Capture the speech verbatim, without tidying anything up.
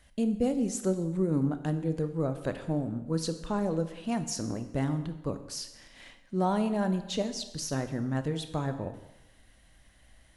In Betty's little room under the roof at home was a pile of handsomely bound books, lying on a chest beside her mother's Bible.